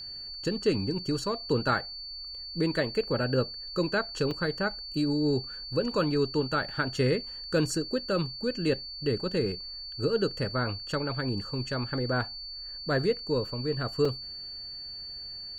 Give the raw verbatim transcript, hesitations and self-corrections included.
chấn chỉnh những thiếu sót tồn tại. Bên cạnh kết quả đạt được, công tác chống khai thác i u u vẫn còn nhiều tồn tại hạn chế, cần sự quyết tâm, quyết liệt để có thể gỡ được thẻ vàng trong năm hai nghìn không trăm hai mươi ba. Bài viết của phóng viên Hà Phương.